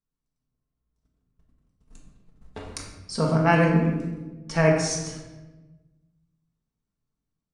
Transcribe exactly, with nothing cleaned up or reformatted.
So if I'm adding text